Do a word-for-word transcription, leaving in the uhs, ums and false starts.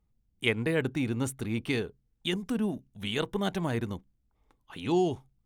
എന്റെ അടുത്ത് ഇരുന്ന സ്ത്രീക്ക് എന്തൊരു വിയർപ്പുനാറ്റമായിരുന്നു, അയ്യോ.